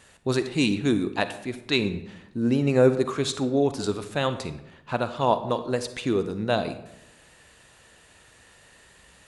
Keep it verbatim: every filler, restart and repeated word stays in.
Was it he who, at fifteen, leaning over the crystal waters of a fountain, had a heart not less pure than they?